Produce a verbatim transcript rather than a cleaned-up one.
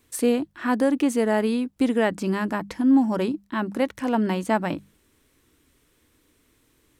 से हादोर गेजेरारि बिरग्रा दिङा गाथोन महरै आपग्रेद खालामनाय जाबाय।